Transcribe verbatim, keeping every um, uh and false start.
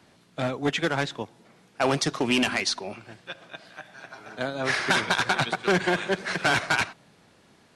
Uh, where'd you go to high school? I went to Covina High School. Okay. that, that was pretty